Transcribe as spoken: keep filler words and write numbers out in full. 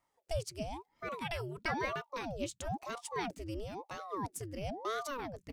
ಇತ್ತೀಚೆಗೆ ಹೊರಗಡೆ ಊಟ ಮಾಡಕ್ ನಾನು ಎಷ್ಟೊಂದು ಖರ್ಚು ಮಾಡ್ತಿದ್ದೀನಿ ಅಂತ ಯೋಚಿಸಿದ್ರೆ ಬೇಜಾರಾಗುತ್ತೆ.